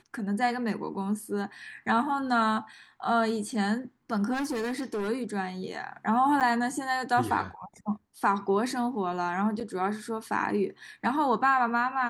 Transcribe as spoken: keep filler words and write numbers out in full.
可能在一个美国公司。然后呢，呃，以前本科学的是德语专业，然后后来呢，现在又到法厉害。国生法国生活了，然后就主要是说法语。然后我爸爸妈妈